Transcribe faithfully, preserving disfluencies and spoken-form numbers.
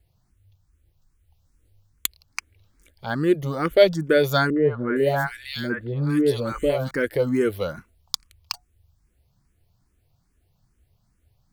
Hamidu eƒe dzigbezã wuievelia le Juni wuieve ƒe ŋkeke wuieve.